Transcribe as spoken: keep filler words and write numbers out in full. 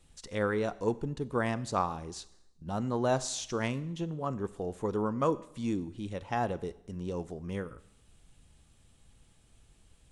area opened to Graham's eyes, none the less strange and wonderful for the remote view he had had of it in the oval mirror.